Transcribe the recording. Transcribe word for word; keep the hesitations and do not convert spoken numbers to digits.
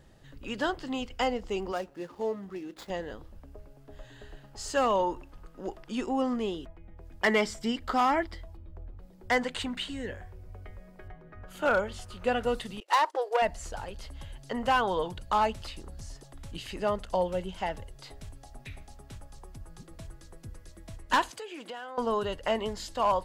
You don't need anything like the Homebrew channel. So w you will need an S D card and a computer. First, you gotta go to the Apple website and download iTunes if you don't already have it. After you download it and installed